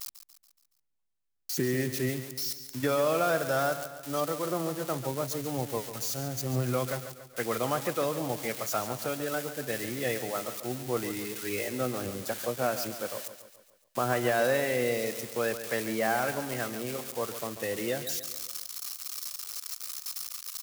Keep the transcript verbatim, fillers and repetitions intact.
Sí, sí. Yo la verdad no recuerdo mucho tampoco así como cosas así muy locas. Recuerdo más que todo como que pasábamos todo el día en la cafetería y jugando fútbol y riéndonos y muchas cosas así, pero más allá de tipo de pelear con mis amigos por tonterías,